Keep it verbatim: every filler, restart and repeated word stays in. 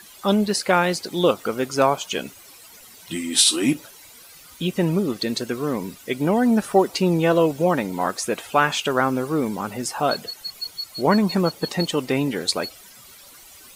undisguised look of exhaustion. "Do you sleep?" Ethan moved into the room, ignoring the fourteen yellow warning marks that flashed around the room on his H U D, warning him of potential dangers like